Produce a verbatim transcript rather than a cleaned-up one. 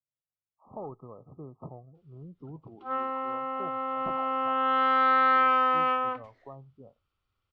后者是从民族主义和共和派上寻求支持的关键。